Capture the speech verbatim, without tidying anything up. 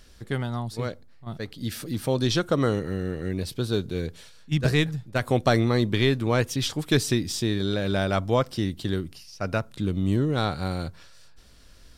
Que maintenant aussi. Ouais. Ouais. Fait qu'ils f- ils font déjà comme un, un, une espèce de, de hybride d'a- d'accompagnement hybride. Ouais, tu sais, je trouve que c'est, c'est la, la, la boîte qui, qui, le, qui s'adapte le mieux à, à